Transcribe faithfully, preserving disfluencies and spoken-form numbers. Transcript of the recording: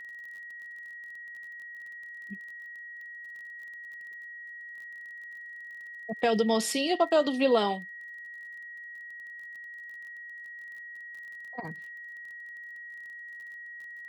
Papel do mocinho ou papel do vilão? Ah,